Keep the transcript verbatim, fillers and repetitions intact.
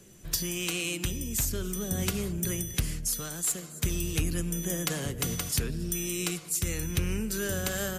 நீ சொல்வாய் என்றேன் சுவாசத்தில் இருந்ததாக சொல்லி சென்றார்.